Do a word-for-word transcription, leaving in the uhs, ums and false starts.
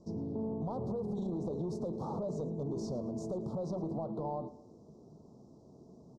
My prayer for you is that you'll stay present in this sermon. Stay present with what God